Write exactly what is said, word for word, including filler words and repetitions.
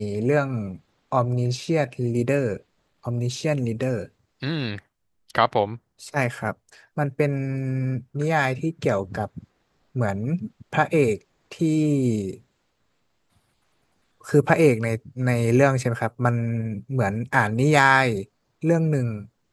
เรื่อง Omniscient Reader Omniscient Reader อืมครับผมใช่ครับมันเป็นนิยายที่เกี่ยวกับเหมือนพระเอกที่คือพระเอกในในเรื่องใช่ไหมครับมันเหมือนอ่านนิยายเรื่องหนึ่ง